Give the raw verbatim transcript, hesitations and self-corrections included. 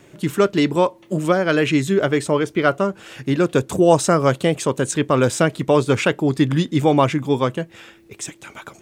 qui flotte les bras ouverts à la Jésus avec son respirateur. Et là, tu as trois cents requins qui sont attirés par le sang, qui passent de chaque côté de lui. Ils vont manger le gros requin. Exactement comme